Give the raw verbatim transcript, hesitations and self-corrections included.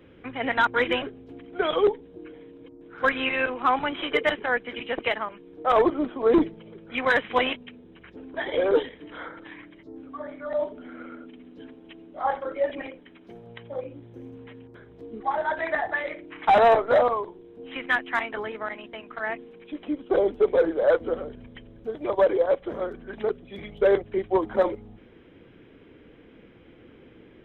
And they're not breathing? No. Were you home when she did this, or did you just get home? I was asleep. You were asleep? Sorry, girl. God, forgive me. Please. Why did I do that, babe? I don't know. She's not trying to leave or anything, correct? She keeps saying somebody's after her. There's nobody after her. There's nothing. She keeps saying people are coming.